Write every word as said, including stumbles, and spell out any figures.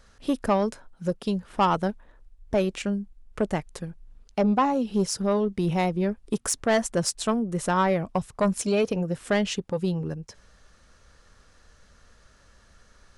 He called the king father, patron, protector, and by his whole behavior expressed a strong desire of conciliating the friendship of England.